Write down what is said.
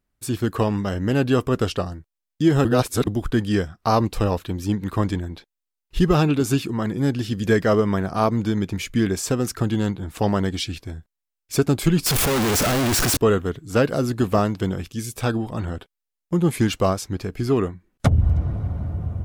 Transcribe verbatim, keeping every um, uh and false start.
Herzlich willkommen bei Männer, die auf Bretter starren. Ihr hört Gastbuch der Gier, Abenteuer auf dem siebten Kontinent. Hierbei handelt es sich um eine inhaltliche Wiedergabe meiner Abende mit dem Spiel des Seventh Continent in Form einer Geschichte. Es hat natürlich zur Folge, dass einiges gespoilert wird, seid also gewarnt, wenn ihr euch dieses Tagebuch anhört. Und nun viel Spaß mit der Episode.